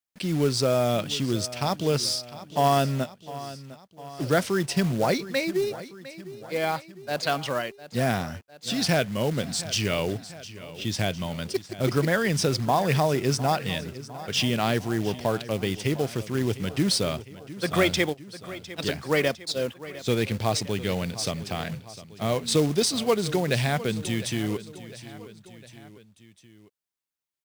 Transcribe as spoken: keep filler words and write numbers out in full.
He was uh she was topless on referee Tim White, maybe? Yeah, that sounds right. Yeah, she's had moments, Joe. She's had moments. A grammarian says Molly Holly is not in, but she and Ivory were part of a table for three with Medusa. The great table. That's a great episode. So they can possibly go in at some time. Uh, so this is what is going to happen due to